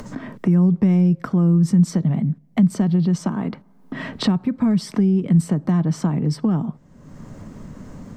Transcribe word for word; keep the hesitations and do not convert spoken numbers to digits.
the Old Bay, cloves, and cinnamon, and set it aside. Chop your parsley and set that aside as well.